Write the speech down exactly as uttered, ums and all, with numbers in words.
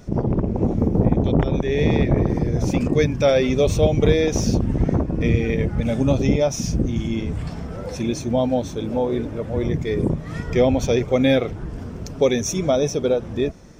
Un total de eh, cincuenta y dos hombres eh, en algunos días, y si le sumamos el móvil, los móviles que, que vamos a disponer por encima de ese operativo,